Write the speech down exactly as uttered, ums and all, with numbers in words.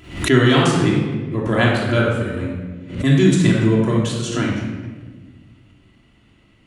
Curiosity, or perhaps a better feeling, induced him to approach the stranger.